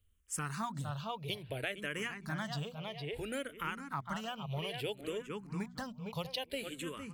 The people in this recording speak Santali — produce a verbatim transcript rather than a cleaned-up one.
ᱥᱟᱨᱦᱟᱣ ᱜᱮ ᱥᱟᱨᱦᱟᱣ ᱜᱮ ᱤᱧ ᱵᱟᱲᱟᱭ ᱫᱟᱲᱮᱭᱟᱜ ᱠᱟᱱᱟ ᱡᱮ ᱦᱩᱱᱟᱹᱨ ᱟᱨ ᱟᱯᱲᱮᱭᱟᱱ ᱢᱚᱱᱳᱡᱳᱜᱽ ᱫᱚ ᱢᱤᱫᱴᱟᱝ ᱠᱷᱚᱨᱪᱟᱛᱮ ᱦᱤᱡᱩᱜᱼᱟ